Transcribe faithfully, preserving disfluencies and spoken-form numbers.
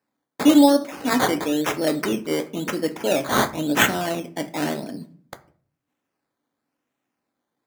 Two more passages led deeper into the cliffs on the side of Allen.